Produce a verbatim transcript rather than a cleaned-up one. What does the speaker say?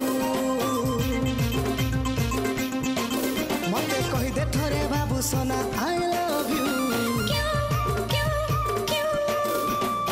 मते कहि दे थरे बाबू सोना आई लव यू।